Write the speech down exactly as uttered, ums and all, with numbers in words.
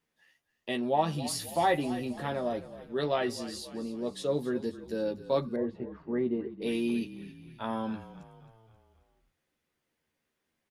And while he's fighting, he kinda, like, realizes when he looks over that the bugbears had created a, um